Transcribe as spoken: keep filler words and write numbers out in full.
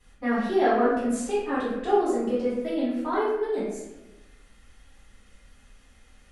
Now here one can step out of doors and get a thing in five minutes.